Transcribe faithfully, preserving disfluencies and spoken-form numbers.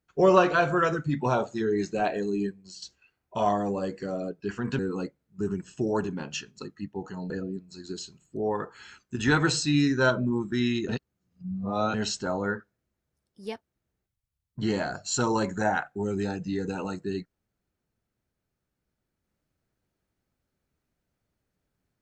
Or like I've heard other people have theories that aliens are like uh different, like live in four dimensions. Like people can only aliens exist in four. Did you ever see that movie uh, Interstellar? Yep. Yeah, so like that, where the idea that like they